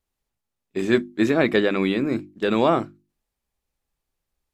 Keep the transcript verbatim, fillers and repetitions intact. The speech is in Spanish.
Ese, ese marica ya no viene, ya no va.